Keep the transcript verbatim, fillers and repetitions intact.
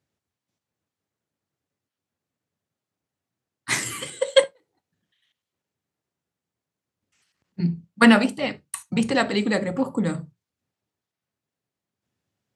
Mm. Bueno, ¿viste, ¿viste la película Crepúsculo?